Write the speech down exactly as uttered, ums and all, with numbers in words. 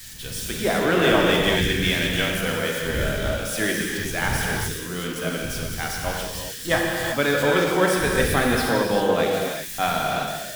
Just, but yeah, really all they do is Indiana Jones their way through a, a series of disasters that ruins evidence of past cultures. Yeah, but it, over the course of it, they find this horrible, like, uh,